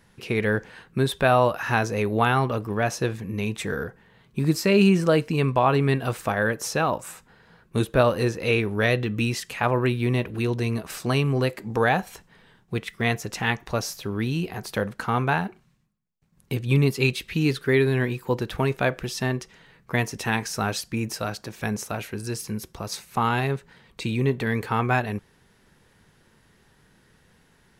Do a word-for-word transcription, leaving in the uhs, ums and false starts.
Muspel has a wild, aggressive nature. You could say he's like the embodiment of fire itself. Muspel is a red beast cavalry unit wielding Flame Lick Breath, which grants attack plus three at start of combat. If unit's H P is greater than or equal to twenty-five percent, grants attack slash speed slash defense slash resistance plus five to unit during combat. And